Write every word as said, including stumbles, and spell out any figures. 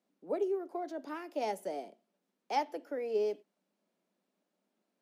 Where do you record your podcast at? At the crib.